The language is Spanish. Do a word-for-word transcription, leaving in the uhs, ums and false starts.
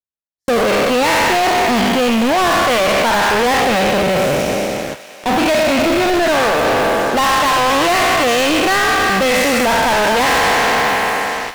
sobre qué hacer y qué no hacer para cuidarte de estos deseos. Así que el principio número uno, las calorías que entran versus las calorías